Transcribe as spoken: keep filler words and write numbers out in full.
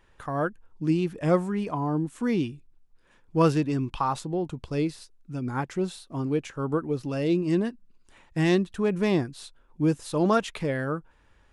cart leave every arm free? Was it impossible to place the mattress on which Herbert was laying in it, and to advance with so much care